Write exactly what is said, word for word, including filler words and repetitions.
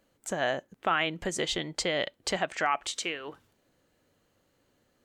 It's a fine position to, to have dropped to.